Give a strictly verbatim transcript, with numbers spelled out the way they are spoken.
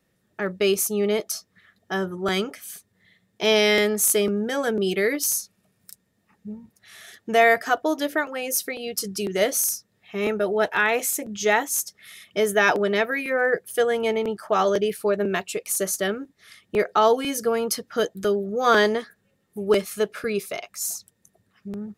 our base unit of length, and say millimeters. There are a couple different ways for you to do this, okay, but what I suggest is that whenever you're filling in an equality for the metric system, you're always going to put the one with the prefix. Okay.